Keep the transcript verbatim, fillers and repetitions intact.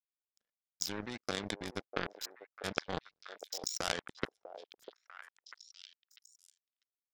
Zerbe claimed to be the first transformer to decide.